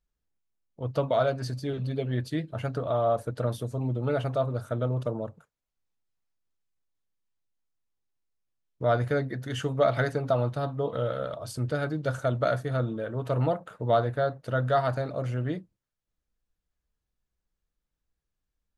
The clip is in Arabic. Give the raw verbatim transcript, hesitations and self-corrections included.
وتطبق عليها دي سي تي ودي دبليو تي عشان تبقى في الترانسفورم دومين عشان تعرف تدخل لها الوتر مارك. بعد كده تشوف بقى الحاجات اللي انت عملتها بلو... آه، قسمتها دي، تدخل بقى فيها ال- الوتر مارك، وبعد كده ترجعها تاني ار جي بي.